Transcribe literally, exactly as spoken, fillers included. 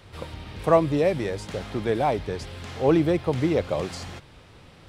From the heaviest to the lightest, all Iveco vehicles